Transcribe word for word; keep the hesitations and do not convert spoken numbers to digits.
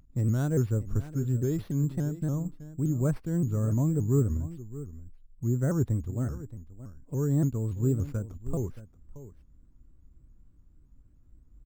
In matters of prestidigitation, techno, we Westerns are among the rudiments. We've everything to learn. Orientals leave us at the post.